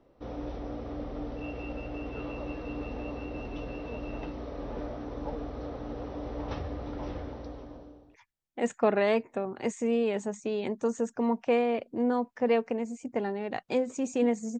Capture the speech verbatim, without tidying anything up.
Es correcto, eh, sí, es así. Entonces, como que no creo que necesite la nevera. En sí, sí necesito